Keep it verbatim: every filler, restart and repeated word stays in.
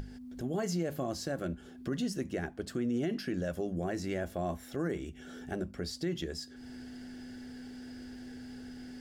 The Y Z F R seven bridges the gap between the entry-level Y Z F R three and the prestigious